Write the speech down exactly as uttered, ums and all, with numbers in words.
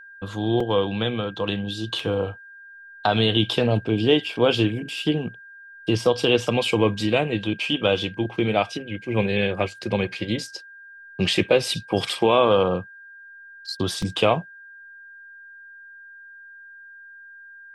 Bravoure, euh, ou même dans les musiques euh, américaines un peu vieilles, tu vois, j'ai vu le film qui est sorti récemment sur Bob Dylan et depuis, bah, j'ai beaucoup aimé l'artiste, du coup, j'en ai rajouté dans mes playlists. Donc, je sais pas si pour toi, euh, c'est aussi le cas.